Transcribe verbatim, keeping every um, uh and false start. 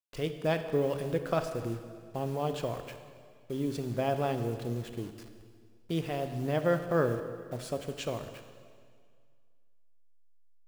take that girl into custody on my charge for using bad language in the streets. He had never heard of such a charge.